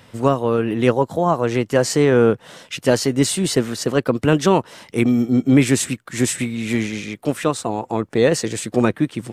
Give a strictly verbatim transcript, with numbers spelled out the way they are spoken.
voir euh, les recroire. J'ai été assez, euh, j'étais assez déçu. C'est, c'est vrai comme plein de gens. Et mais je suis, je suis, j'ai confiance en, en le P S et je suis convaincu qu'ils vont,